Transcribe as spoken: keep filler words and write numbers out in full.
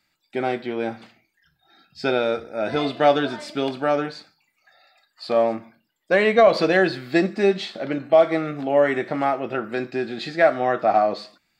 Good night, Julia. Instead of uh, Hills Brothers, it's Spills Brothers. So there you go. So there's vintage. I've been bugging Lori to come out with her vintage, and she's got more at the house.